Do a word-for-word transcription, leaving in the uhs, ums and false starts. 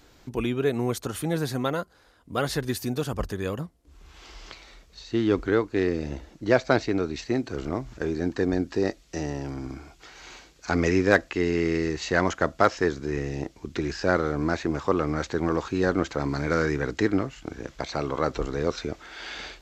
Tiempo libre, ¿nuestros fines de semana van a ser distintos a partir de ahora? Sí, yo creo que ya están siendo distintos, ¿no? Evidentemente, eh, a medida que seamos capaces de utilizar más y mejor las nuevas tecnologías, nuestra manera de divertirnos, de pasar los ratos de ocio,